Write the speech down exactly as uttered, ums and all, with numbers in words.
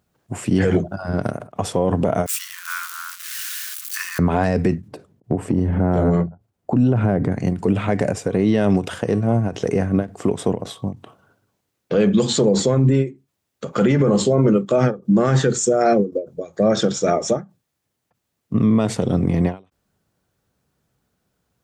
وفيها حلو. آثار بقى، معابد، وفيها تمام. كل حاجة، يعني كل حاجة أثرية متخيلها هتلاقيها هناك في الأقصر وأسوان. طيب الأقصر وأسوان دي تقريبا أسوان من القاهرة اتناشر ساعة ولا اربعتاشر ساعة صح؟ مثلا يعني على